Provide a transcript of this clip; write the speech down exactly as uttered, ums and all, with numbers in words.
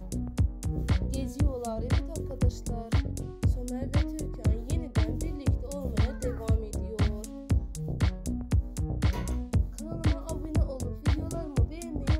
geziyorlar. Evet arkadaşlar, Somer ve Türkan yeniden birlikte olmaya devam ediyor. Kanalıma abone olup videolarımı beğenmeyi